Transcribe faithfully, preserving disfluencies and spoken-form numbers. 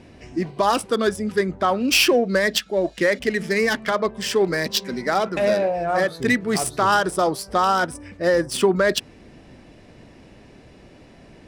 E basta nós inventar um showmatch qualquer que ele vem e acaba com o showmatch, tá ligado, é, velho? Absurdo, é Tribo absurdo. Stars, All Stars, é showmatch